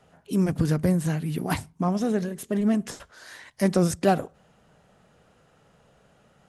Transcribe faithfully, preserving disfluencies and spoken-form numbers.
Y me puse a pensar y yo, bueno, vamos a hacer el experimento. Entonces, claro,